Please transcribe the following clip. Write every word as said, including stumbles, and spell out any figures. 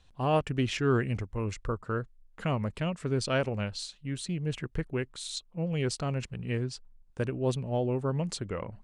Ah, to be sure, interposed Perker. Come, account for this idleness. You see, Mister Pickwick's only astonishment is, that it wasn't all over months ago.